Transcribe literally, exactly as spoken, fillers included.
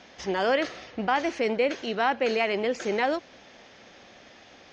senadores va a defender y va a pelear en el Senado